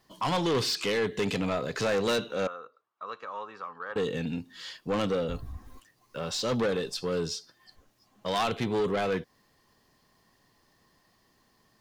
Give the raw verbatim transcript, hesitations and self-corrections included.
I'm a little scared thinking about that because I let uh, I look at all these on Reddit, and one of the uh, subreddits was a lot of people would rather